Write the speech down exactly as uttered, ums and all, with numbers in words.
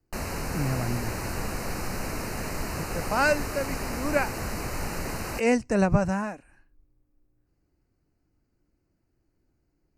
Te falta vestidura, Él te la va a dar.